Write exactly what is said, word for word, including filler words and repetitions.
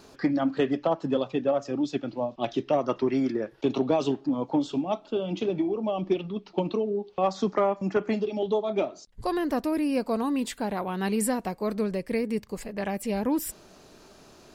Când ne-am creditat de la Federația Rusă pentru a achita datoriile pentru gazul consumat, în cele din urmă am pierdut controlul asupra întreprinderii Moldova Gaz. Comentatorii economici care au analizat acordul de credit cu Federația Rusă